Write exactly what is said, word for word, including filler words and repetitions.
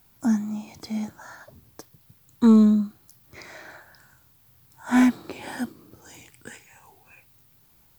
when you do that. Mm. I'm completely awake.